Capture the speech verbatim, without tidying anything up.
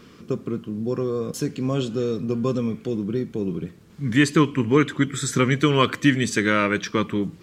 То пред отбора всеки може да, да бъдем по-добри и по-добри. Вие сте от отборите, които са сравнително активни сега, вече когато